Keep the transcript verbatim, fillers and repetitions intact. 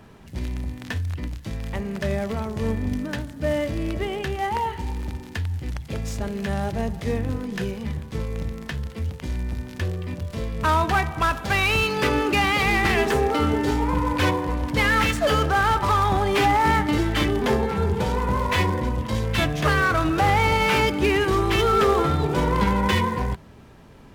And there are rumors, baby, yeah, it's another girl, yeah. I'll work my fingers down to the bone, yeah, to try to make you